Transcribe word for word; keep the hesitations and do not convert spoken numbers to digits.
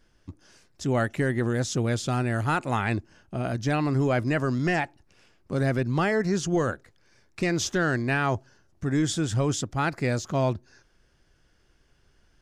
to our Caregiver S O S On Air hotline, uh, a gentleman who I've never met but have admired his work. Ken Stern now produces, hosts a podcast called